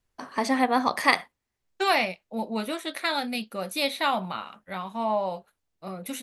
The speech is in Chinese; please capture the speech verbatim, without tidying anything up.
还是还蛮好看。对，我我就是看了那个介绍嘛，然后，呃，就是